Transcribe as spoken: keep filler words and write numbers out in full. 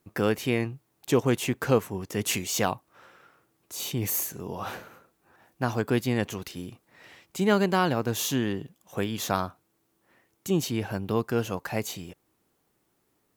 隔天就会去客服直接取消，气死我。那回归今天的主题，今天要跟大家聊的是回忆杀。近期很多歌手开启